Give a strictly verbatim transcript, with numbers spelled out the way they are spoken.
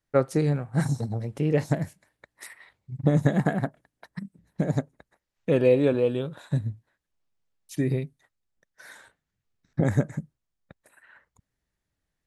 Oxígeno. Mentira. El helio, el helio. Sí.